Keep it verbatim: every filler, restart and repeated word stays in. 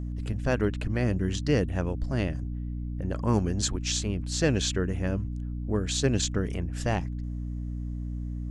The Confederate commanders did have a plan, and the omens which seemed sinister to him were sinister in fact.